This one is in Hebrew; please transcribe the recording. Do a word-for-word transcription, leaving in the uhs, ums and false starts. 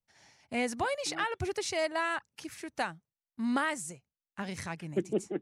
אז בואי נשאל פשוט השאלה כפשוטה, מה זה עריכה גנטית?